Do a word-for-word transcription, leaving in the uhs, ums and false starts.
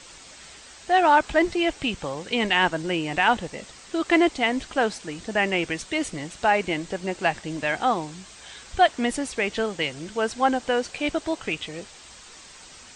There are plenty of people, in Avonlea and out of it, who can attend closely to their neighbours' business by dint of neglecting their own, but Missus Rachel Lynde was one of those capable creatures